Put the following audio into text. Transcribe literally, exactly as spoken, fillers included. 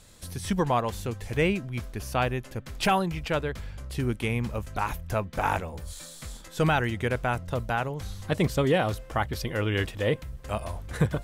to supermodels. So today we've decided to challenge each other to a game of bathtub battles. So Matt, are you good at bathtub battles? I think so, yeah. I was practicing earlier today. Uh-oh.